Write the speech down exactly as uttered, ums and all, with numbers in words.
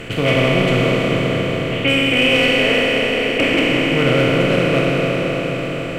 Esto da para mucho, ¿no? Bueno, a ver, ¿dónde nos va?